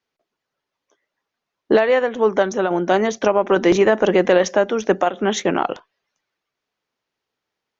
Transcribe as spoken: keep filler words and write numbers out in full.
L'àrea dels voltants de la muntanya es troba protegida perquè té l'estatus de parc nacional.